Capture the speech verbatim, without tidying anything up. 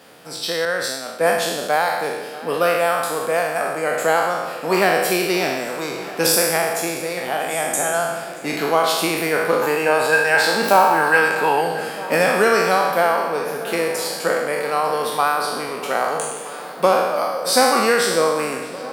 chairs and a bench in the back that would lay down to a bed, and that would be our traveling. And we had a T V in there. We, this thing had a T V, it had an antenna. You could watch T V or put videos in there. So we thought we were really cool. And it really helped out with the kids making all those miles that we would travel. But uh, several years ago, we